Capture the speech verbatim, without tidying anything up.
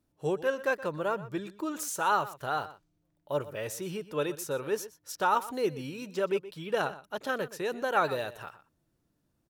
Hotel का कमरा बिलकुल साफ था और वैसी ही त्वरित सर्विस स्टाफ़ ने दी जब एक कीड़ा अचानक से अंदर आ गया था।